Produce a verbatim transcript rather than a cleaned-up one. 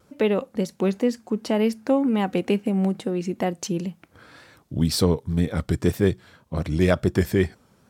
pero después de escuchar esto me apetece mucho visitar Chile. Oui, ça me apetece, or le apetece